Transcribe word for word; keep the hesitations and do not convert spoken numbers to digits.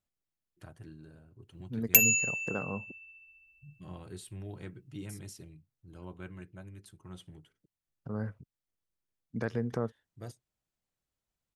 بتاعت الاوتوموتيف يعني. الميكانيكا وكده اه. اه اسمه بي ام اس ام، اللي هو بيرمننت ماجنت سynchronous موتور. تمام. ده اللي انت بس